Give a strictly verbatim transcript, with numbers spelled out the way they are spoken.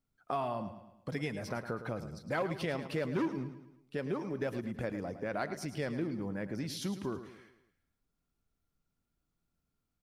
Um, but again, that's not Kirk Cousins. That would be Cam Cam Newton. Cam Newton would definitely be petty like that. I could see Cam Newton doing that because he's super.